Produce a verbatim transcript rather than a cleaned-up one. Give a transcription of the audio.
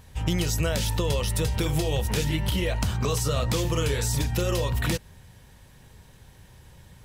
И не знаешь, что ждет его вдалеке. Глаза добрые, свитерок в клетке.